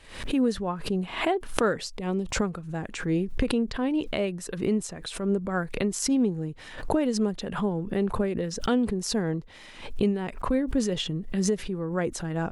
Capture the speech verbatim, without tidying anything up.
He was walking head first down the trunk of that tree, picking tiny eggs of insects from the bark, and seemingly quite as much at home and quite as unconcerned in that queer position as if he were right side up.